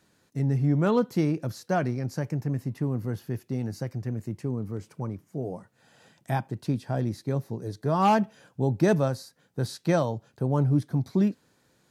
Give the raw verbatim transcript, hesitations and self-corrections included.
In the humility of study in Second Timothy two and verse fifteen and Second Timothy two and verse twenty-four, apt to teach, highly skillful, is God will give us the skill to one who's complete.